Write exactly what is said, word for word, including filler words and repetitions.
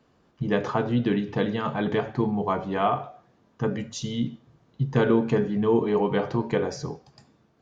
Il a traduit de l'italien Alberto Moravia, Tabucchi, Italo Calvino et Roberto Calasso.